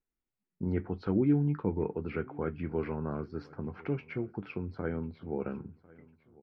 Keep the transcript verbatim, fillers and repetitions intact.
Nie pocałuję nikogo odrzekła dziwożona ze stanowczością potrząsając worem.